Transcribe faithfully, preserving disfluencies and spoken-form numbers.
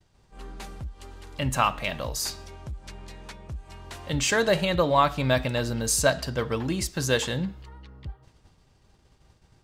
and top handles. Ensure the handle locking mechanism is set to the release position